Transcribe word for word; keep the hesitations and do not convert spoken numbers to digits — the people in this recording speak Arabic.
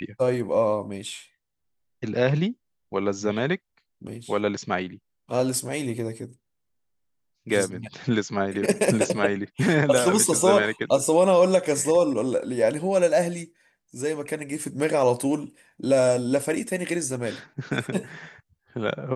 فيها. طيب اه ماشي. الاهلي ولا ماشي. الزمالك ماشي. ولا الاسماعيلي؟ اه الاسماعيلي كده كده. مش جامد. الزمالك. الاسماعيلي. الاسماعيلي. اصل لا بص، مش اصل هو الزمالك. اصل هو انا هقول لك، اصل هو ال- يعني هو لا الاهلي زي ما كان جه في دماغي على طول، لا لا فريق تاني غير الزمالك. لا